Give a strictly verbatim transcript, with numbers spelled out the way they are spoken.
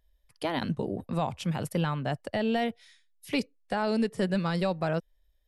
bo vart som helst i landet eller flytta under tiden man jobbar och